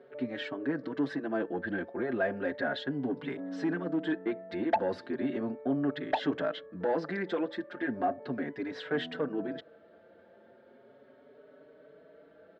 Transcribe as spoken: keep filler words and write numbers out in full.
King এর সঙ্গে দুটো সিনেমায় অভিনয় করে লাইমলাইটে আসেন বুবলি। সিনেমা দুটির একটি বসগিরি এবং অন্যটি শুটার। বসগিরি চলচ্চিত্রটির মাধ্যমে তিনি শ্রেষ্ঠ নবীন